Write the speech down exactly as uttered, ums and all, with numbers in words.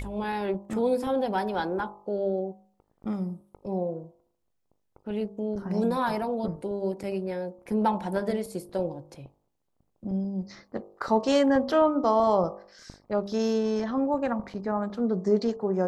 정말 좋은 사람들 많이 만났고, 응. 어, 그리고 문화 다행이다. 이런 응. 것도 되게 그냥 금방 받아들일 수 있었던 것 같아. 음, 근데 거기는 좀 더, 여기 한국이랑 비교하면 좀 더 느리고